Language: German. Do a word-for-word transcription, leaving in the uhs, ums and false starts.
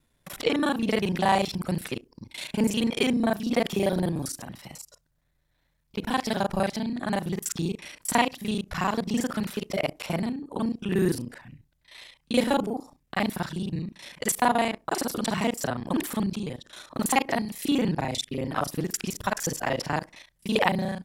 Immer wieder den gleichen Konflikten, hängen sie in immer wiederkehrenden Mustern fest. Die Paartherapeutin Anna Wlitzki zeigt, wie Paare diese Konflikte erkennen und lösen können. Ihr Hörbuch Einfach lieben ist dabei äußerst unterhaltsam und fundiert und zeigt an vielen Beispielen aus Wlitzkis Praxisalltag, wie eine